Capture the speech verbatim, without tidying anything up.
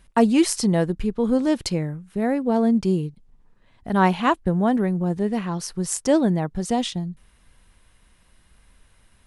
I used to know the people who lived here very well indeed, and I have been wondering whether the house was still in their possession.